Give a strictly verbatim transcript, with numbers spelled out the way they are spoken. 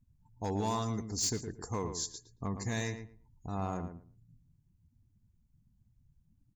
along the Pacific coast, okay? Uh,